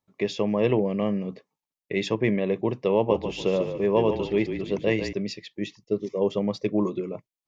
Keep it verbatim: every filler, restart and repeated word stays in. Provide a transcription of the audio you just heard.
kes oma elu on andnud, ei sobi meile kurta vabadussõja või vabadusvõitluse tähistamiseks püstitatud ausammaste kulude üle.